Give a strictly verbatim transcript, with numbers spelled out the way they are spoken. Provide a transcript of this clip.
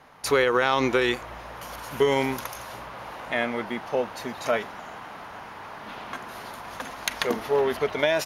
This way around the boom and would be pulled too tight. So before we put the mask